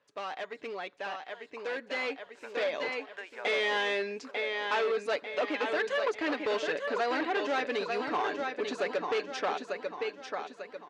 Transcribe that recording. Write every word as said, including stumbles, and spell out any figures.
Spa, everything like that. Everything third like day, that. Everything failed. Day, and and I was like, okay, the third time was kind of bullshit because I learned how to drive in a Yukon, which is like a big truck. Which is like a big truck.